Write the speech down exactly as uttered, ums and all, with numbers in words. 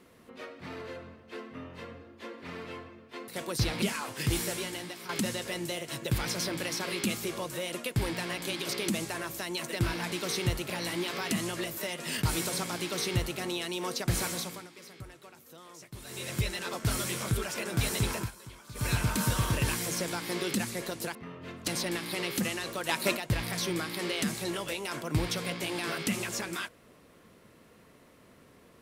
Que pues ya y te vienen dejar de depender de falsas empresas, riqueza y poder que cuentan aquellos que inventan hazañas de maláticos sin ética laña para ennoblecer hábitos apáticos sin ética ni ánimos y a pesar de eso no piensan con el corazón, se escudan y defienden adoptando mil posturas que no entienden intentando llevar siempre la razón. Relájense, bajen de ultraje que otra se enajena y frena el coraje que atraje a su imagen de ángel. No vengan por mucho que tengan, manténganse al mar.